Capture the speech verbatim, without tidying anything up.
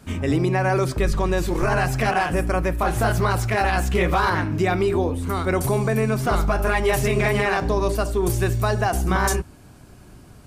Eliminar a los que esconden sus raras caras detrás de falsas máscaras que van de amigos, pero con venenosas patrañas engañan a todos a sus espaldas, man.